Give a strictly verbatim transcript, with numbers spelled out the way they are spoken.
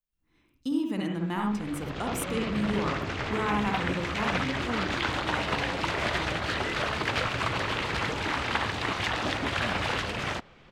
Even in the mountains of upstate New York, where I have a little cabin,